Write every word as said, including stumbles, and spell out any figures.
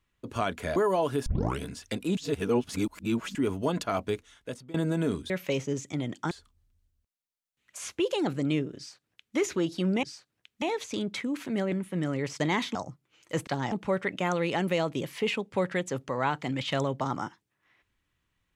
The podcast. We're all historians, and each history of one topic that's been in the news. Your faces in an. Un- Speaking of the news, this week you may have seen two familiar and familiar. The National, as the Portrait Gallery unveiled the official portraits of Barack and Michelle Obama.